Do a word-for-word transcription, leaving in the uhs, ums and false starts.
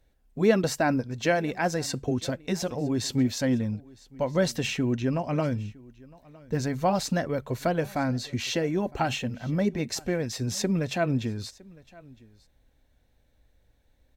We understand that the journey as a supporter isn't always smooth sailing, but rest assured you're not alone. There's a vast network of fellow fans who share your passion and may be experiencing similar challenges.